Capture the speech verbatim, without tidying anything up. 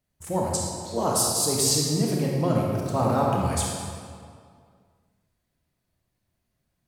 performance, plus save significant money with Cloud Optimizer.